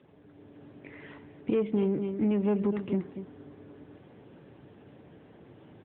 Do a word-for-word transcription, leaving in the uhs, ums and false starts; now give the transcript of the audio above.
песня незабудки.